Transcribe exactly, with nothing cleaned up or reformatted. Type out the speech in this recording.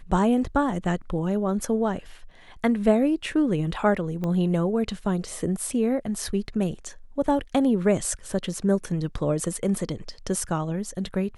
By and by that boy wants a wife, and very truly and heartily will he know where to find a sincere and sweet mate, without any risk such as Milton deplores as incident to scholars and great